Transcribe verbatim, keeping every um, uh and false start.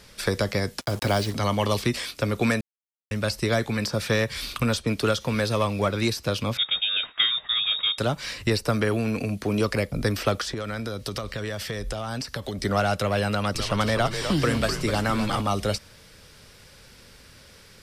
fet aquest uh, tràgic de la mort del fill, també comença a investigar i comença a fer unes pintures com més avantguardistes, no? I és també un, un punt, jo crec, d'inflexió, no? De tot el que havia fet abans, que continuarà treballant de la mateixa manera, però investigant amb, amb altres